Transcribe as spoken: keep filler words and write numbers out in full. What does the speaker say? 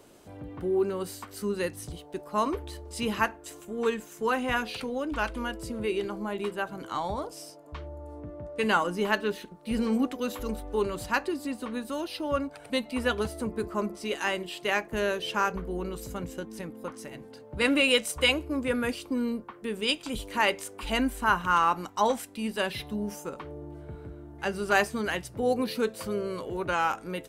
Bonus zusätzlich bekommt. Sie hat wohl vorher schon, warte mal, ziehen wir ihr nochmal die Sachen aus. Genau, sie hatte diesen Mutrüstungsbonus, hatte sie sowieso schon. Mit dieser Rüstung bekommt sie einen Stärke-Schadenbonus von vierzehn Prozent. Wenn wir jetzt denken, wir möchten Beweglichkeitskämpfer haben auf dieser Stufe, also sei es nun als Bogenschützen oder mit